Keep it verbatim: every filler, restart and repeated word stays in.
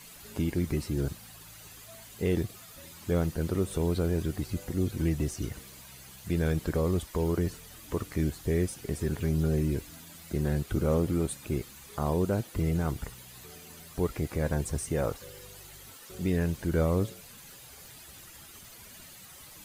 Tiro y de Sidón. Él, levantando los ojos hacia sus discípulos, les decía: Bienaventurados los pobres, porque de ustedes es el reino de Dios. Bienaventurados los que ahora tienen hambre, porque quedarán saciados. Bienaventurados